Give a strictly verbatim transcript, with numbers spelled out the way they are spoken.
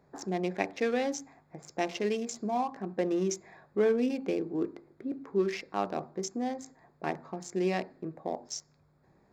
As manufacturers, especially small companies, worry they would be pushed out of business by costlier imports.